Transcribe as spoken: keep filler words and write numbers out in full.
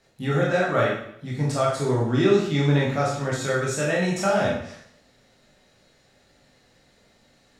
You heard that right. You can talk to a real human in customer service at any time.